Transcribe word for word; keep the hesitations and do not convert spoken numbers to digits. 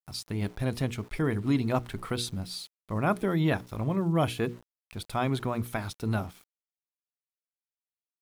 the penitential period leading up to Christmas. But we're not there yet. I don't want to rush it because time is going fast enough.